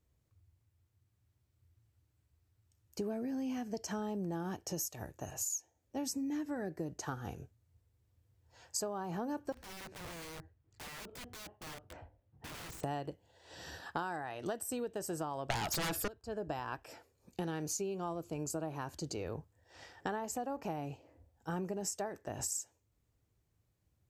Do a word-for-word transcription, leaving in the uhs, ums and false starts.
Do I really have the time not to start this? There's never a good time. So I hung up the phone, I looked at that book, and I said, all right, let's see what this is all about. So I flipped to the back, and I'm seeing all the things that I have to do. And I said, okay, I'm going to start this.